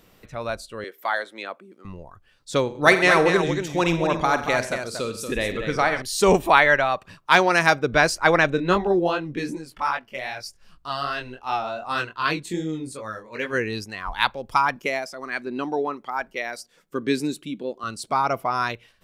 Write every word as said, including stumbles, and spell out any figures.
I tell that story, it fires me up even more. So right now, right we're going to do twenty more podcast, podcast episodes today, today because I am so fired up. I want to have the best. I want to have the number one business podcast on uh, on iTunes or whatever it is now, Apple Podcasts. I want to have the number one podcast for business people on Spotify.